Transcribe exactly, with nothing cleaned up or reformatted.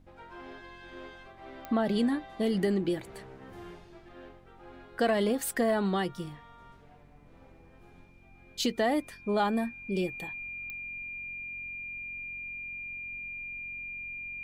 Марина Эльденберт. Королевская магия. Читает Лана Лето.